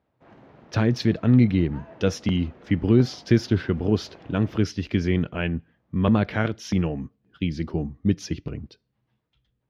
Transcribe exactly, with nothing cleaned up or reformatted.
Teils wird angegeben, dass die fibrös-zystische Brust langfristig gesehen ein Mammakarzinom-Risiko mit sich bringt.